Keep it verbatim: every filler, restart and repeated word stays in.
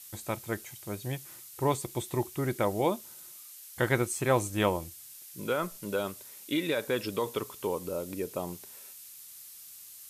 Star Trek, черт возьми, просто по структуре того, как этот сериал сделан. Да, да. Или, опять же, Доктор Кто, да, где там